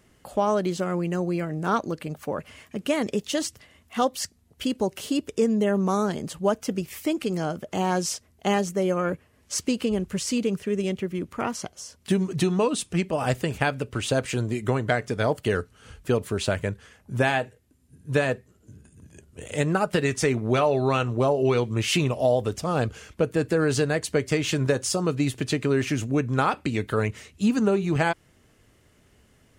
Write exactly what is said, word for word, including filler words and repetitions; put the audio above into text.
qualities are we know we are not looking for. Again, it just helps people keep in their minds what to be thinking of as as they are speaking and proceeding through the interview process. Do do most people, I think, have the perception, going back to the healthcare field for a second, that that and not that it's a well-run, well-oiled machine all the time, but that there is an expectation that some of these particular issues would not be occurring, even though you have